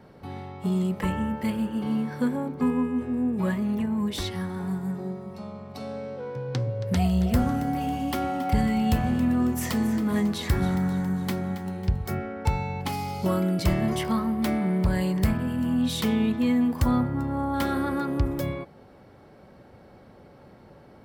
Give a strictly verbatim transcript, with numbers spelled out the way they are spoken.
一杯杯喝不完忧伤，没有你的夜如此漫长，望着窗外泪湿眼眶。